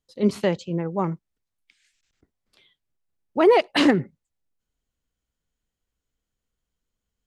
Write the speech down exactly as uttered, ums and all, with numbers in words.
in thirteen oh one. When it